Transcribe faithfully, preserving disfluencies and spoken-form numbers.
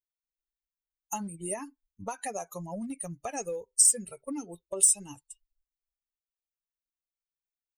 Emilià va quedar com a únic emperador sent reconegut pel senat.